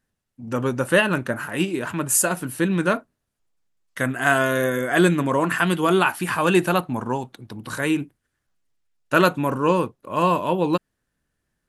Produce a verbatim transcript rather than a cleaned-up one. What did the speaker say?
ده ده فعلا كان حقيقي. احمد السقا في الفيلم ده كان آه قال ان مروان حامد ولع فيه حوالي ثلاث مرات، انت متخيل؟ ثلاث مرات، اه اه والله.